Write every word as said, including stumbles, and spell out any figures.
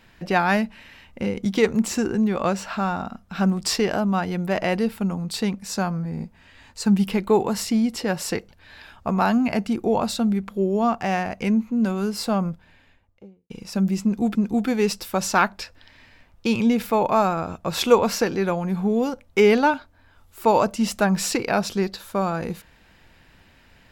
At jeg øh, igennem tiden jo også har, har noteret mig, jamen, hvad er det for nogle ting, som, øh, som vi kan gå og sige til os selv. Og mange af de ord, som vi bruger, er enten noget, som, øh, som vi sådan ubevidst får sagt, egentlig for at, at slå os selv lidt oven i hovedet, eller for at distancere os lidt for...